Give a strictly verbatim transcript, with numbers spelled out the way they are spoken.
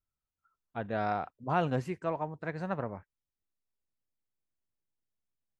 Ada mahal nggak sih kalau kamu trek ke sana berapa?